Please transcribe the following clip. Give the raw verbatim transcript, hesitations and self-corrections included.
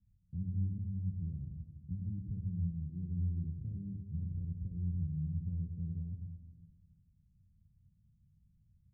And if he's not Montreal, now you put him around really, really good players, much better players than Montreal has put it out.